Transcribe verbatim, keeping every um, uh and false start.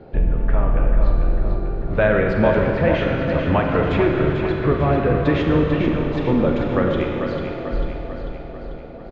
Various modifications of microtubules provide additional cues for motor proteins.